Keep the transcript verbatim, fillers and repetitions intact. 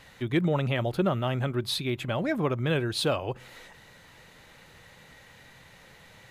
Good morning, Hamilton, on nine hundred C H M L. We have about a minute or so.